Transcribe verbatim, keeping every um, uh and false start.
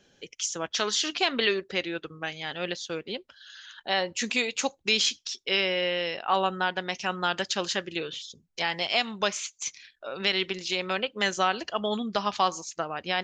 etkisi var. Çalışırken bile ürperiyordum ben yani öyle söyleyeyim. E, çünkü çok değişik e, alanlarda, mekanlarda çalışabiliyorsun. Yani en basit verebileceğim örnek mezarlık ama onun daha fazlası da var. Yani